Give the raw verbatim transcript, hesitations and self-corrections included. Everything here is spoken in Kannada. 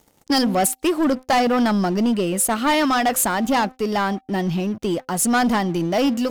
ನಲ್ ವಸ್ತಿ ಹುಡುಕ್ತಾ ಇರೋ ನಮ್ ಮಗನಿಗೆ ಸಹಾಯ ಮಾಡಕ್ ಸಾಧ್ಯ ಆಗ್ತಿಲ್ಲ ಅಂತ ನನ್ ಹೆಂಡ್ತಿ ಅಸಮಾಧಾನದಿಂದ ಇದ್ಲು.